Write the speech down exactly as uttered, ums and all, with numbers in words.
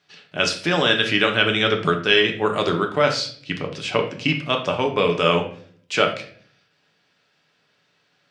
As fill-in if you don't have any other birthday or other requests. Keep up the, keep up the hobo, though. Chuck.